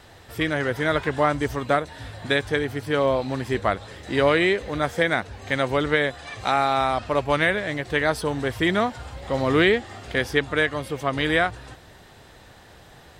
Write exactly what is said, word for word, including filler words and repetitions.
Vecinos y vecinas los que puedan disfrutar de este edificio municipal. Y hoy una cena que nos vuelve a proponer, en este caso un vecino como Luis, que siempre con su familia